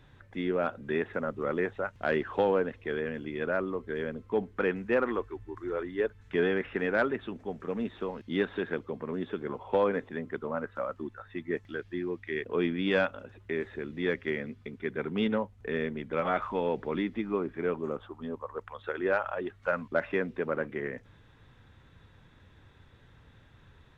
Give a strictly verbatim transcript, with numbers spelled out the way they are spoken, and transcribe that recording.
de esa naturaleza. Hay jóvenes que deben liderarlo, que deben comprender lo que ocurrió ayer, que debe generarles un compromiso, y ese es el compromiso que los jóvenes tienen que tomar esa batuta. Así que les digo que hoy día es el día que en, en que termino eh, mi trabajo político, y creo que lo he asumido con responsabilidad. Ahí están la gente para que